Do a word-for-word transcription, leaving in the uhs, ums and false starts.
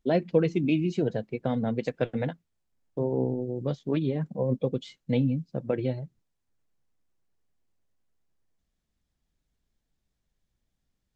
Life थोड़ी सी busy सी हो जाती है काम धाम के चक्कर में ना। तो बस वही है, और तो कुछ नहीं है, सब बढ़िया है।